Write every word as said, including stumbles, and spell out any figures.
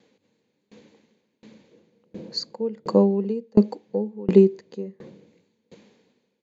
сколько улиток у улитки